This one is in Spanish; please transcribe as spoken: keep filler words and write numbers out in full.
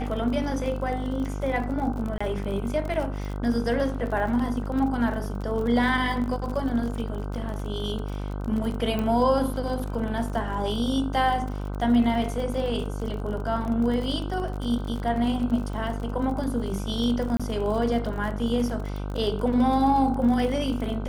En Colombia no sé cuál será como, como la diferencia, pero nosotros los preparamos así como con arrocito blanco, con unos frijolitos así muy cremosos, con unas tajaditas. También a veces se, se le coloca un huevito y, y carne desmechada, así como con su guisito, con cebolla, tomate y eso. Eh, ¿cómo, ¿Cómo es de diferente